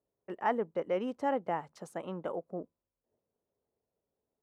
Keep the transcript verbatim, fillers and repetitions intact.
alif da ɗari tara da casa'in da uku.